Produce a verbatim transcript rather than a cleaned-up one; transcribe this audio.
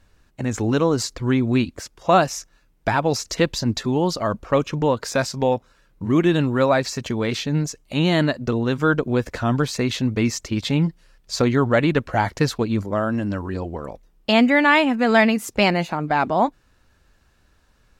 in as little as three weeks. Plus, Babbel's tips and tools are approachable, accessible, rooted in real-life situations, and delivered with conversation-based teaching, so you're ready to practice what you've learned in the real world. Andrew and I have been learning Spanish on Babbel.